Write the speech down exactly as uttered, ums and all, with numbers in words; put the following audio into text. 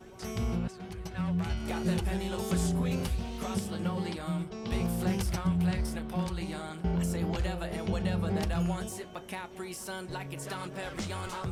Got that penny loafer squeak, cross linoleum, big flex, complex, Napoleon. I say whatever and whatever that I want, sip a Capri Sun like it's Dom Perignon.